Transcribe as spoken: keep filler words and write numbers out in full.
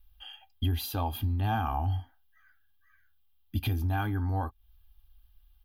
yourself now, because now you're more